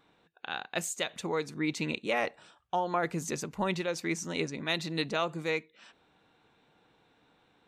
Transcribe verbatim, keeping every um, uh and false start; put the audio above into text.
uh, a step towards reaching it yet. Allmark has disappointed us recently, as we mentioned, Nedeljkovic.